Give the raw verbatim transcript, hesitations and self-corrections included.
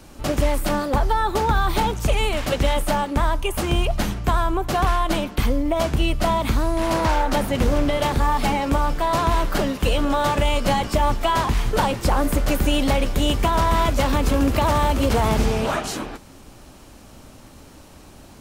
जैसा लगा हुआ है चिप जैसा ना किसी काम का निठल्ले की तरह, बस ढूंढ रहा है मौका खुल के मारेगा चौका, बाई चांस किसी लड़की का जहाँ झुमका गिरा रे।